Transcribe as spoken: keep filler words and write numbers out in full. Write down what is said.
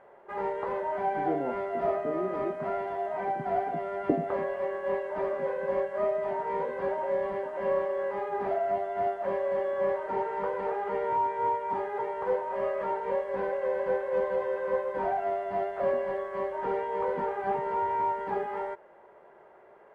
Excusez-moi.